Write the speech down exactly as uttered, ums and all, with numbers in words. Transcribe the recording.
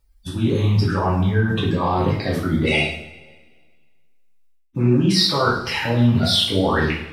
We aim to draw nearer to God every day. When we start telling a story